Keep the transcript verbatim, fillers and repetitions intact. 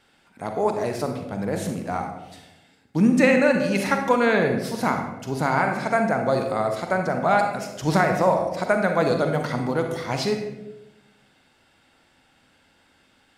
라고 날선 비판을 했습니다. 문제는 이 사건을 수사, 조사한 사단장과, 어, 사단장과, 조사해서 사단장과 여덟 명 간부를 과실